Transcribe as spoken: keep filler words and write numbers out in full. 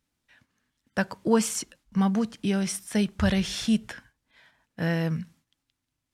Так ось, мабуть, і ось цей перехід